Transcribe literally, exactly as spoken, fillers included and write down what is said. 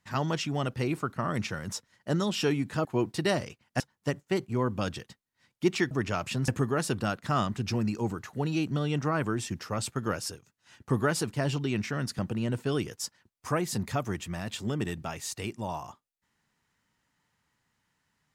how much you want to pay for car insurance, and they'll show you a quote today that fit your budget. Get your coverage options at Progressive dot com to join the over twenty-eight million drivers who trust Progressive. Progressive Casualty Insurance Company and Affiliates. Price and coverage match limited by state law.